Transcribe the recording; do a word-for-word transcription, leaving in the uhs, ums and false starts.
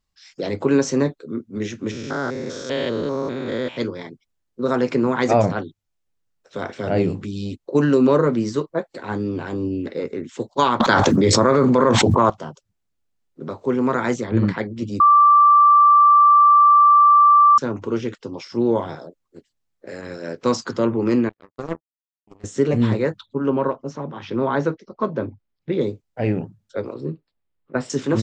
يعني كل الناس هناك م- مش مش حلوه يعني، بيضغط عليك ان هو عايزك اه. تتعلم. فبي ايوه. بي كل مره بيزقك عن عن الفقاعه بتاعتك، بيخرجك بره الفقاعه بتاعتك، يبقى كل مره عايز يعلمك امم. حاجه جديده. مثلا بروجكت، مشروع، آه، تاسك طالبه منك، بينزل لك امم. حاجات كل مره اصعب عشان هو عايزك تتقدم. طبيعي. ايوه. فاهم قصدي؟ بس في نفس